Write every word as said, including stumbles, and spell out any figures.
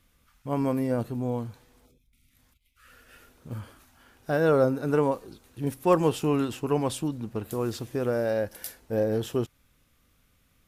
Mamma mia, che buono. Eh, allora and- andremo, mi informo sul, su Roma Sud perché voglio sapere eh, sul,